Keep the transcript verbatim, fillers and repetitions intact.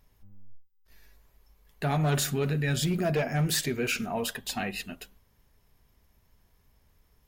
Damals wurde der Sieger der Ems Division ausgezeichnet.